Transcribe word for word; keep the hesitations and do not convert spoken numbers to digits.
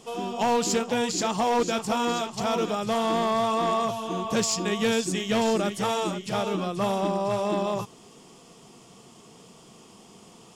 عاشق شهادتم کربلا، تشنه زیارتم کربلا.